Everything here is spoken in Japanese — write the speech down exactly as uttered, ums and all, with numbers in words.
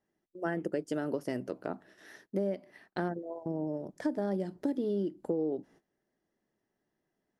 ごまんえんとかいちまんごせんとか。で、あの、ただやっぱりこう